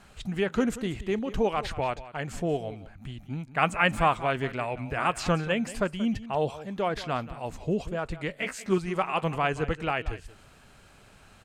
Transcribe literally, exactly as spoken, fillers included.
wir künftig dem Motorradsport ein Forum bieten. Ganz einfach, weil wir glauben, der hat es schon längst verdient, auch in Deutschland auf hochwertige, exklusive Art und Weise begleitet